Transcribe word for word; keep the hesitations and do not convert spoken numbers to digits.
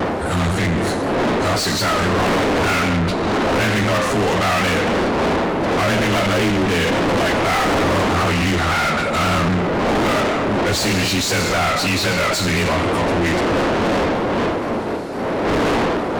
And I think that's exactly right. And I don't think I thought about it. I don't think I labelled it like that, how you had. Um, but as soon as you said that, you said that to me like a couple of weeks ago.